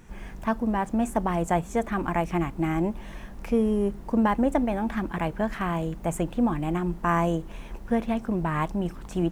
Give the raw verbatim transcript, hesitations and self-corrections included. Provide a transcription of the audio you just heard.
ถ้าคุณบาสไม่สบายใจที่จะทำอะไรขนาดนั้นคือคุณบาสไม่จำเป็นต้องทำอะไรเพื่อใครแต่สิ่งที่หมอแนะนำไปเพื่อที่ให้คุณบาสมีชีวิต